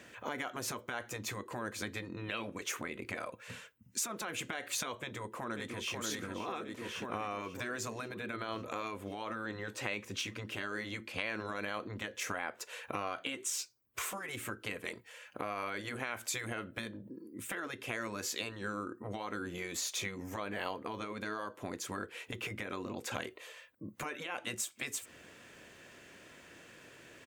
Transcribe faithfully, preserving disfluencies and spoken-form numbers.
I got myself backed into a corner because I didn't know which way to go. Sometimes you back yourself into a corner into because a corner you screw up. Uh, there is a limited amount of water in your tank that you can carry. You can run out and get trapped. Uh, it's pretty forgiving. Uh, you have to have been fairly careless in your water use to run out, although there are points where it could get a little tight. But yeah, it's it's